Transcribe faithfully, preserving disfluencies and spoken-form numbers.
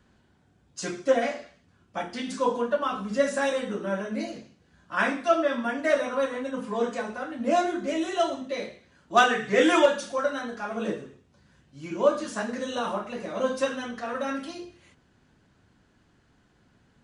చెప్తే పట్టించుకోకుండా మాకు విజయసాయి రెడ్డి ఉన్నాడండి, ఆయనతో మేము మండే ఇరవై రెండున ఫ్లోర్కి వెళ్తామని నేను ఢిల్లీలో ఉంటే వాళ్ళు ఢిల్లీ వచ్చి కూడా నన్ను కలవలేదు. ఈరోజు సంగ్రిల్లా హోటల్కి ఎవరు వచ్చారు నన్ను కలవడానికి?